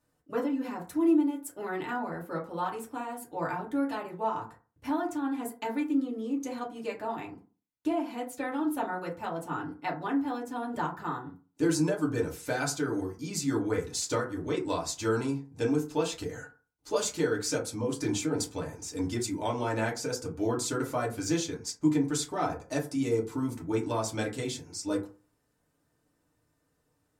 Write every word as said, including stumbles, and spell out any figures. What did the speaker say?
Whether you have twenty minutes or an hour for a Pilates class or outdoor guided walk, Peloton has everything you need to help you get going. Get a head start on summer with Peloton at one peloton dot com. There's never been a faster or easier way to start your weight loss journey than with PlushCare. PlushCare accepts most insurance plans and gives you online access to board-certified physicians who can prescribe F D A-approved weight loss medications like